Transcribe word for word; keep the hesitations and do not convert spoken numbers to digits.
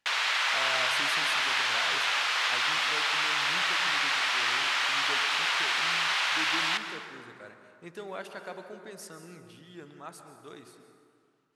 a seiscentos e cinquenta reais, a gente vai comer muita comida diferente, comida típica e beber muita coisa, cara. Então eu acho que acaba compensando um dia, no máximo dois.